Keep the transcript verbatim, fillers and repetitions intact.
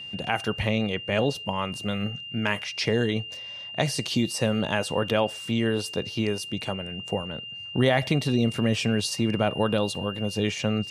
After paying a bail bondsman, Max Cherry executes him as Ordell fears that he has become an informant. Reacting to the information received about Ordell's organization,